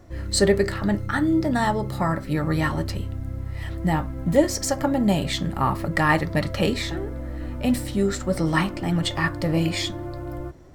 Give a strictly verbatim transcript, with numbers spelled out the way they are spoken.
so they become an undeniable part of your reality. Now, this is a combination of a guided meditation infused with light language activation.